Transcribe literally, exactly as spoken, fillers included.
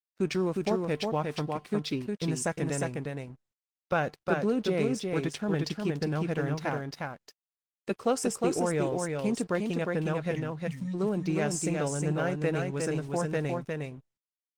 who drew a four-pitch walk from Kikuchi in the second inning. But the Blue Jays were determined to keep the no-hitter intact. The closest the Orioles came to breaking up the no-hitter, Lewin Diaz single in the ninth inning was in the fourth inning.